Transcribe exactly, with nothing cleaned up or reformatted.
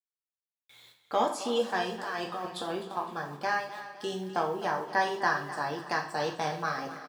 嗰次喺大角嘴博文街見到有雞蛋仔格仔餅賣